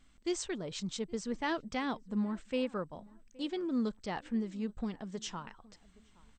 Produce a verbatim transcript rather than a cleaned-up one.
This relationship is without doubt the more favorable, even when looked at from the viewpoint of the child.